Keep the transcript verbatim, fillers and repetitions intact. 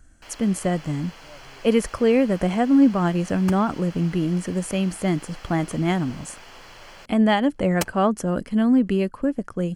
It's been said, then, it is clear that the heavenly bodies are not living beings in the same sense as plants and animals, and that if they are called so, it can only be equivocally